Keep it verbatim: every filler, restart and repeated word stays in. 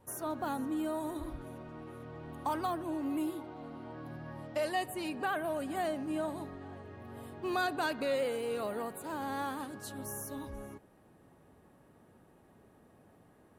sọ́ba mi o ọlọ́run mi elétí ìgbàrò òye mi o má gbàgbé ọ̀rọ̀ tá a jọ sọ.